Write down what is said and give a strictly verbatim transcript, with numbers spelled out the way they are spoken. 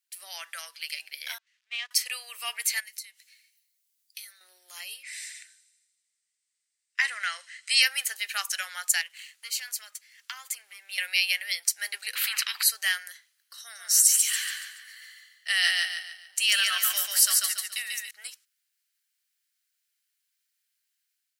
vardagliga grejer. Ja. Men jag tror, vad blir trendigt typ in life? I don't know. Det, jag minns att vi pratade om att så här, det känns som att allting blir mer och mer genuint. Men det blir, finns också den konstiga uh, delen av folk som, som typ utnyttjar